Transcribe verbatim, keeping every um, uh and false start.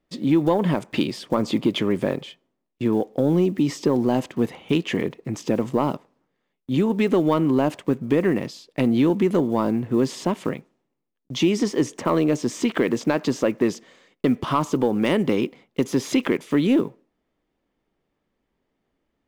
You won't have peace once you get your revenge. You will only be still left with hatred instead of love. You will be the one left with bitterness, and you'll be the one who is suffering. Jesus is telling us a secret. It's not just like this impossible mandate. It's a secret for you.